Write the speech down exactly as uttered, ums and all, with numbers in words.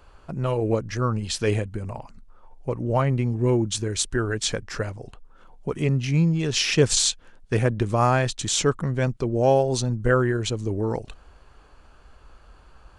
know what journeys they had been on, what winding roads their spirits had traveled, what ingenious shifts they had devised to circumvent the walls and barriers of the world.